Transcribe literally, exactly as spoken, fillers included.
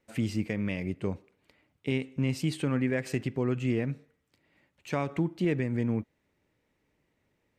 fisica in merito. E ne esistono diverse tipologie? Ciao a tutti e benvenuti.